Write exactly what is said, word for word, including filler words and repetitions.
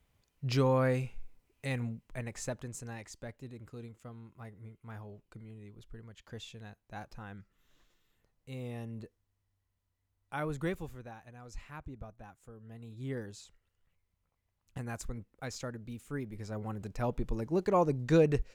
joy and and acceptance than I expected, including from like me, my whole community was pretty much Christian at that time. And I was grateful for that, and I was happy about that for many years. And that's when I started Be Free, because I wanted to tell people, like, look at all the good